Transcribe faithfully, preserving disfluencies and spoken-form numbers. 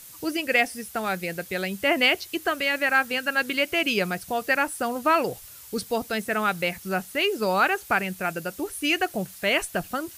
Os ingressos estão à venda pela internet e também haverá venda na bilheteria, mas com alteração no valor. Os portões serão abertos às seis horas para a entrada da torcida, com festa, fanfare